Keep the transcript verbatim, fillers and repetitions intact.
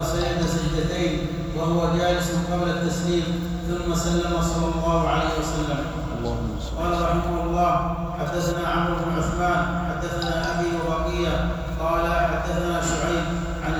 سجد سجدتين وهو جالس قبل التسليم ثم سلم صلى الله عليه وسلم. قال رحمه الله: حدثنا عمرو بن عثمان حدثنا ابي وبقيه قال حدثنا شعيب عن